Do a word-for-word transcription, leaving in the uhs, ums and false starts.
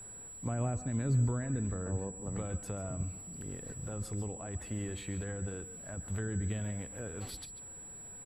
My last name is Brandenburg, oh, well, but um, yeah, that was a little I T issue there that at the very beginning, it's